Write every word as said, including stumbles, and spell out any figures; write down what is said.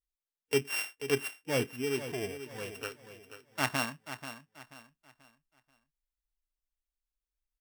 It's, it's, yeah, it's really cool. Uh-huh, uh-huh, uh-huh.